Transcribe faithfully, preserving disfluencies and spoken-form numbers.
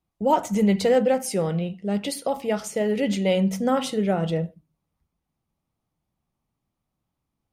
Waqt din iċ-ċelebrazzjoni l-Arċisqof jaħsel riġlejn tnax-il raġel.